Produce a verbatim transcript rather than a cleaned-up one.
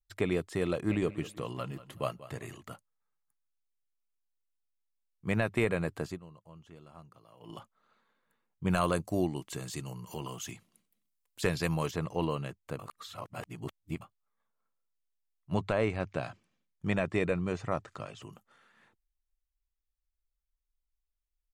opiskelijat siellä yliopistolla nyt Vantterilta. Minä tiedän, että sinun on siellä hankala olla. Minä olen kuullut sen sinun olosi. Sen semmoisen olon, että mutta ei hätää. Minä tiedän myös ratkaisun.